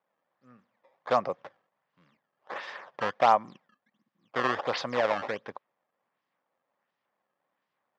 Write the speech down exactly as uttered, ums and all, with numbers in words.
Mm. Se on totta. Mm. Tota, tuli tuossa mieleen se, että